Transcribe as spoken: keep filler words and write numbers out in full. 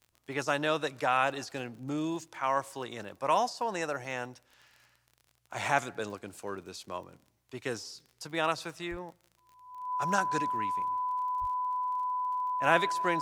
because I know that God is going to move powerfully in it. But also, on the other hand, I haven't been looking forward to this moment because, to be honest with you, I'm not good at grieving. And I've experienced